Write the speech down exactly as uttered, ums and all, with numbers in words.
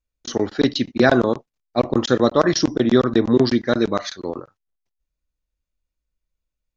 solfeig i piano al Conservatori Superior de Música de Barcelona.